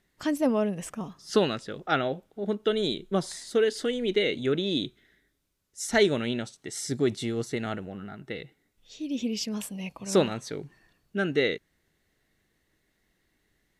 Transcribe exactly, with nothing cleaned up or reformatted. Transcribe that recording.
感じでもあるんですか？そうなんですよ。あの本当に、まあ、それそういう意味でより最後の命ってすごい重要性のあるものなんで、ヒリヒリしますねこれは。そうなんですよ。なんで